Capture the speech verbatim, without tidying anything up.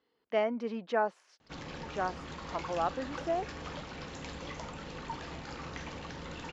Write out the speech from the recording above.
Then did he just, just crumple up, as you say?